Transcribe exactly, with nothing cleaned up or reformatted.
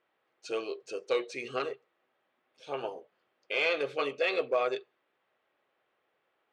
to to thirteen hundred. Come on. And the funny thing about it,